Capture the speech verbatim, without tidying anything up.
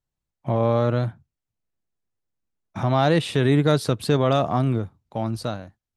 और हमारे शरीर का सबसे बड़ा अंग कौन सा है?